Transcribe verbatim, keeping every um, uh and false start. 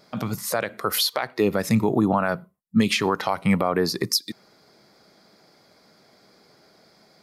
empathetic perspective, I think what we want to make sure we're talking about is it's,